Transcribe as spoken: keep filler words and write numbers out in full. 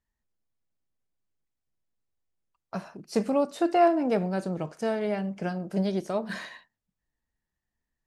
아 집으로 초대하는 게 뭔가 좀 럭셔리한 그런 분위기죠.